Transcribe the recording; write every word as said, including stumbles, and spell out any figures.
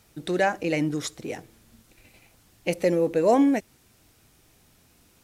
cultura y la industria. Este nuevo pregón